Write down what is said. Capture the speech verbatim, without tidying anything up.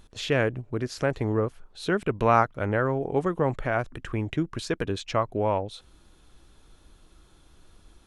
The shed, with its slanting roof, served to block a narrow, overgrown path between two precipitous chalk walls.